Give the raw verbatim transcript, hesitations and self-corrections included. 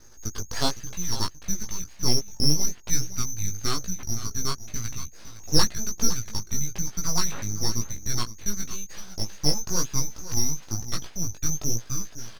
the capacity or activity itself always gives them the advantage over inactivity, quite independent of any consideration whether the inactivity of some person flows from excellent impulses